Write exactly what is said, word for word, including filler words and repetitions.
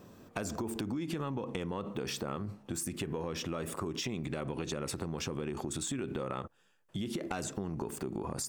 از گفتگویی که من با عماد داشتم، دوستی که باهاش لایف کوچینگ در واقع جلسات مشاوره خصوصی رو دارم، یکی از اون گفتگوهاست.